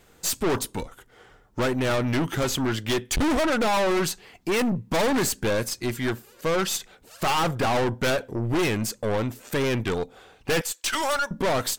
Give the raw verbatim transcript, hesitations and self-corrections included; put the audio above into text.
Sportsbook. Right now, new customers get two hundred dollars in bonus bets if your first five dollar bet wins on FanDuel. That's two hundred bucks